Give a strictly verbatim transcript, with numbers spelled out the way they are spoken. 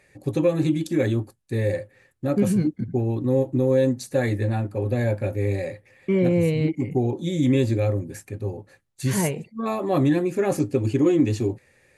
言葉の響きが良くて、なんかすごくうんうんこうの農園地帯でなんか穏やかで、うん。なんかすごくええ、こういいイメージがあるんですけど、実際はい。はまあ南フランスっても広いんでしょう。